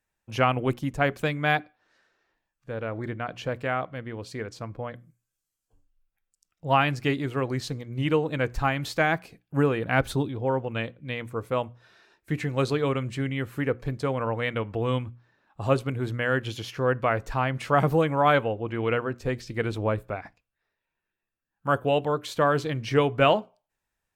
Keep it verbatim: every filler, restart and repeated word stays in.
John Wicky type thing, Matt, that uh, we did not check out. Maybe we'll see it at some point. Lionsgate is releasing a Needle in a Time Stack. Really an absolutely horrible na- name for a film. Featuring Leslie Odom Junior, Frida Pinto, and Orlando Bloom. A husband whose marriage is destroyed by a time-traveling rival will do whatever it takes to get his wife back. Mark Wahlberg stars in Joe Bell.